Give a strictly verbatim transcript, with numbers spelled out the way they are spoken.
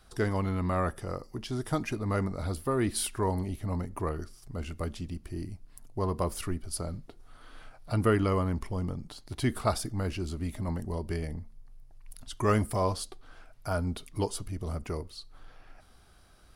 going on in America, which is a country at the moment that has very strong economic growth measured by G D P, well above three percent, and very low unemployment, the two classic measures of economic well-being. It's growing fast and lots of people have jobs.